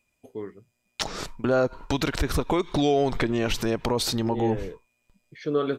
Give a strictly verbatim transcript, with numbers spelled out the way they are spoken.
Похоже. Бля, Путрик, ты такой клоун, конечно, я просто не могу. Не, еще на